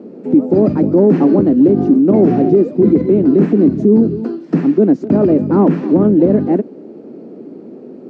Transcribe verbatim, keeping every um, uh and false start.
Before I go, I wanna let you know I just who you been listening to. I'm gonna spell it out one letter at a